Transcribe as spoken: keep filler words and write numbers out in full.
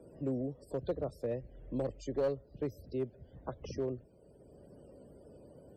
nhw, ffotograffau, Mhortiwgal, Rhithdyb, acsiwn.